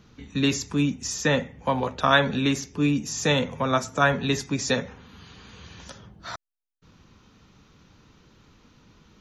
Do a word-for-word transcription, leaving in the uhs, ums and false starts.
l'Esprit Saint. One more time, l'Esprit Saint. One last time, l'Esprit Saint.